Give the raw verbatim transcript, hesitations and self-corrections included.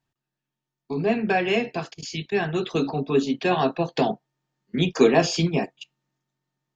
Au même ballet participait un autre compositeur important, Nicolas Signac.